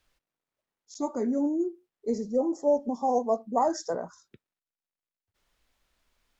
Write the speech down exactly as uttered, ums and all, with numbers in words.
Sokke jûnen is it jongfolk nochal wat bluisterich.